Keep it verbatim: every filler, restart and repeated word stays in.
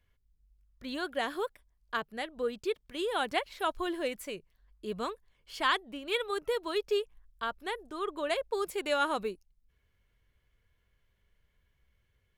প্রিয় গ্রাহক! আপনার বইটির প্রি অর্ডার সফল হয়েছে এবং সাত দিনের মধ্যে বইটি আপনার দোরগোড়ায় পৌঁছে দেওয়া হবে।